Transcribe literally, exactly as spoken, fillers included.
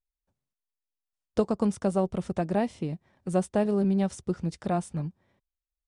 То, как он сказал про фотографии, заставило меня вспыхнуть красным.